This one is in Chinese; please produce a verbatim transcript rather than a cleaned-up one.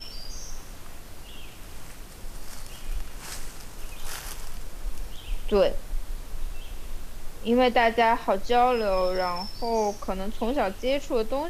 对，因为大家好交流，然后可能从小接触的东